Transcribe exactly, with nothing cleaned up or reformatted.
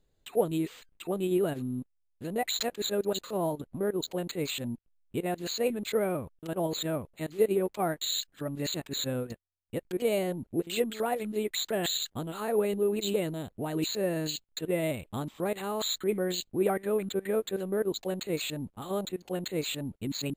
twentieth, twenty eleven. The next episode was called Myrtle's Plantation. It had the same intro, but also had video parts from this episode. It began with Jim driving the express on a highway in Louisiana while he says, "Today, on Fright House Screamers, we are going to go to the Myrtle's Plantation, a haunted plantation in Saint